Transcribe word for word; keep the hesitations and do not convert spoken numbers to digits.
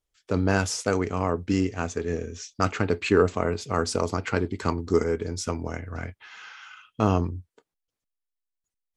the mess that we are be as it is, not trying to purify ourselves, not trying to become good in some way, right? Um,